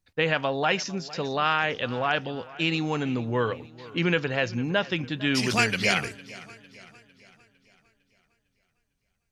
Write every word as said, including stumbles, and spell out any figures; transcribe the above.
They have a license to lie and libel anyone in the world, even if it has nothing to do with their job.